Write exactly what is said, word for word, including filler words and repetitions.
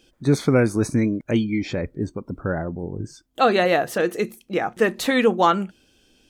Just for those listening, a U-shape is what the parabol is. Oh, yeah, yeah. So it's, it's yeah, the two to one